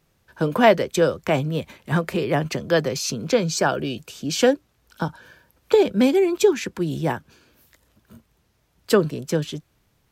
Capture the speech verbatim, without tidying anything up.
很快的就有概念，然后可以让整个的行政效率提升啊。对，每个人就是不一样，重点就是